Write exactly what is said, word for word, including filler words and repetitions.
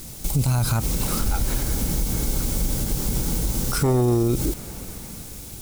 คุณตาครับคือ